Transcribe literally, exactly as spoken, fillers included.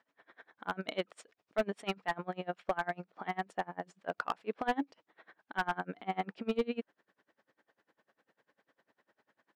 Um, it's from the same family of flowering plants as the coffee plant, um, and community